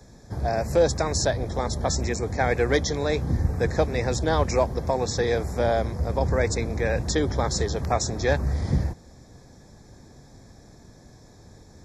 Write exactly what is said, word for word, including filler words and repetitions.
Uh, first and second class passengers were carried originally. The company has now dropped the policy of, um, of operating uh, two classes of passenger.